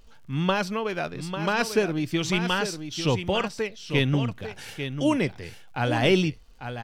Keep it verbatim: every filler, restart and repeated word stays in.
Más novedades, más, más novedades, servicios más y más servicios soporte, y más soporte que, nunca. que nunca. Únete a la élite.